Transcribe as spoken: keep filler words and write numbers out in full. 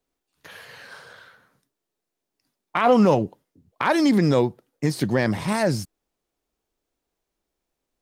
I don't know. I didn't even know Instagram has